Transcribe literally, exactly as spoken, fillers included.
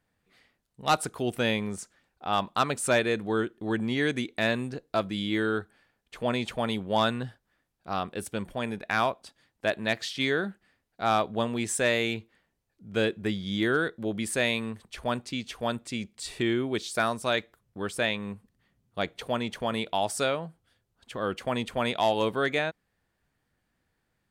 Lots of cool things. Um, I'm excited. We're we're near the end of the year twenty twenty-one. Um, it's been pointed out that next year, uh, when we say the the year, we'll be saying twenty twenty-two, which sounds like we're saying like twenty twenty also, or twenty twenty all over again.